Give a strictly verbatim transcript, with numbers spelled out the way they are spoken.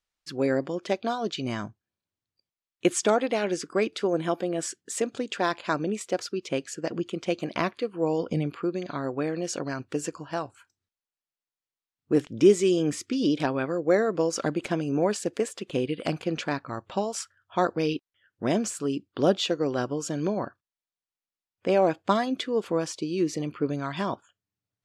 wearable technology now. It started out as a great tool in helping us simply track how many steps we take so that we can take an active role in improving our awareness around physical health. With dizzying speed, however, wearables are becoming more sophisticated and can track our pulse, heart rate, R E M sleep, blood sugar levels, and more. They are a fine tool for us to use in improving our health.